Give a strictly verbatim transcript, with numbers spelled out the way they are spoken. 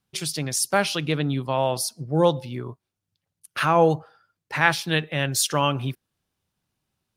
interesting, especially given Yuval's worldview, how passionate and strong he